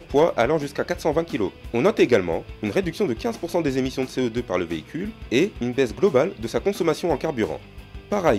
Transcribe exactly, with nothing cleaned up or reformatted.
poids allant jusqu'à quatre cent vingt kilos. On note également une réduction de quinze pour cent des émissions de C O deux par le véhicule et une baisse globale de sa consommation en carburant. Par ailleurs,